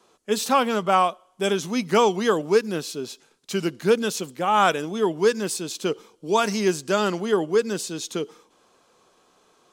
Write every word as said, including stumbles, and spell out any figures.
It's talking about that as we go, we are witnesses to the goodness of God, and we are witnesses to what he has done. We are witnesses to